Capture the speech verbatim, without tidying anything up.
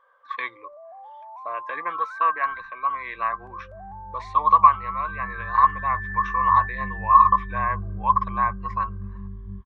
خجله. فتقريبا ده السبب يعني اللي خلاه ما يلعبوش. بس هو طبعا يامال يعني اهم لاعب في برشلونة حاليا، واحرف لاعب واكتر لاعب مثلا